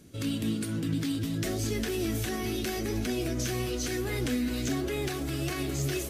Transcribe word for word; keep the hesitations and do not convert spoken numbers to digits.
Don't you be afraid, everything will change you and I. Jumping off the edge, these